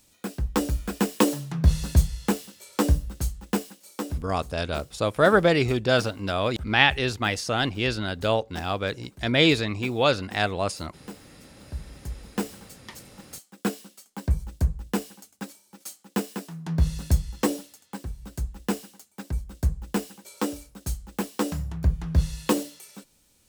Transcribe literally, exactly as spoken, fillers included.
Brought that up. So for everybody who doesn't know, Matt is my son. He is an adult now, but amazing, he was an adolescent.